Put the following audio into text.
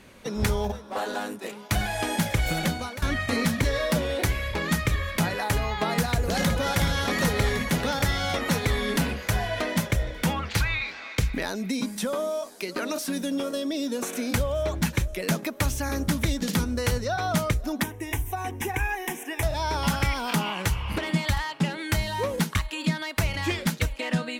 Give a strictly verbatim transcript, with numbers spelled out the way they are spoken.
No, pa'lante. Pa'lante, yeah. Bailalo, bailalo. Pa'lante, pa'lante. Me han dicho que yo no soy dueño de mi destino, que lo que pasa en tu vida es plan de Dios. Nunca te falla, es real. Prende la candela, uh. aquí ya no hay pena. Yeah. Yo quiero vivir